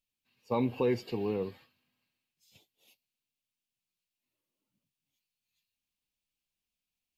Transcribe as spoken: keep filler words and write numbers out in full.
Some place to live.